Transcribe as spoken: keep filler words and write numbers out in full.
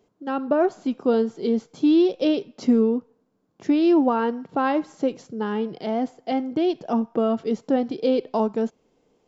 number sequence is T eight two three one five six nine S and date of birth is twenty eight August